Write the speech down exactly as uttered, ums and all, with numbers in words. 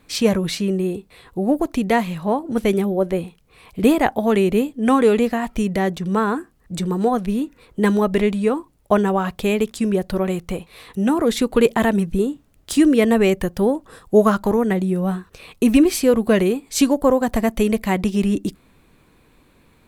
cia rũcinĩ. Gũgũtinda heho mũthenya wothe. Rĩera o rĩrĩ norĩo rĩgatinda Jumaa, Jumamothi na mwambĩrĩrio ona wa kerĩ kiumia tũrorete. No rũciũ kũrĩ Aramithi, kiumia na wetatũ gũgakorwo na riũa. Ithimi cia ũrugarĩ cigũkorwo gatagatĩ-inĩ ka digiri